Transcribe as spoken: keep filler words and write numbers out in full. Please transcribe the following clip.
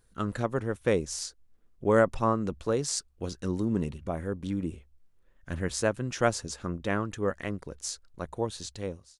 uncovered her face, whereupon the place was illuminated by her beauty, and her seven tresses hung down to her anklets like horses' tails.